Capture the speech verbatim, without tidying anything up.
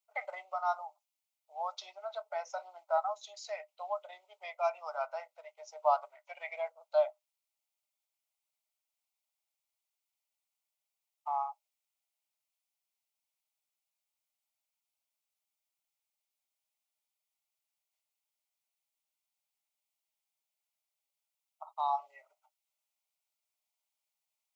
Dream बना लूं, वो चीज ना जब पैसा नहीं मिलता ना उस चीज से, तो वो ड्रीम भी बेकार ही हो जाता है एक तरीके से, बाद में फिर रिग्रेट होता है। हाँ हाँ ये